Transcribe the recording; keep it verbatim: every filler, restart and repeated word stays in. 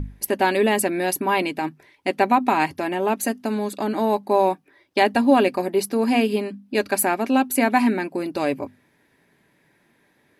Muistetaan yleensä myös mainita, että vapaaehtoinen lapsettomuus on ok ja että huoli kohdistuu heihin, jotka saavat lapsia vähemmän kuin toivovat.